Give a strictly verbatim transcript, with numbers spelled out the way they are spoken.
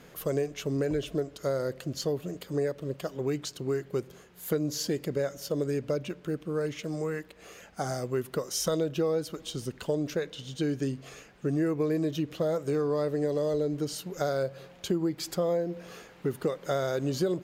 financial management uh, consultant coming up in a couple of weeks to work with FinSec about some of their budget preparation work. Uh, we've got Sunergize, which is the contractor to do the renewable energy plant. They're arriving on island this uh, two weeks' time. We've got uh, New Zealand